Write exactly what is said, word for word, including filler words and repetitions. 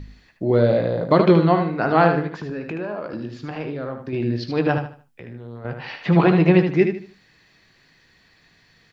وبرضه نوع من انواع الريميكس زي كده اللي اسمها ايه يا ربي، اللي اسمه ايه ده، ال- في مغني جامد جدا.